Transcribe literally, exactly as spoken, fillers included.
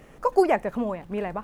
ก็กูอยากจะขโมยอ่ะมีอะไรปะ